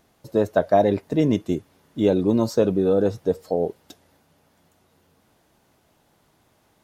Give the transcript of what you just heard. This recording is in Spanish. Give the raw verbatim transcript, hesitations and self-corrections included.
destacar el Trinity y algunos servidores default.